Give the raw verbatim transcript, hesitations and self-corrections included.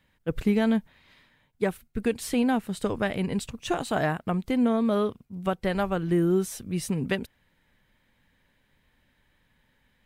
replikkerne. Jeg begyndte senere at forstå, hvad en instruktør så er. Nå, men det er noget med, hvordan og hvorledes vi sådan, hvem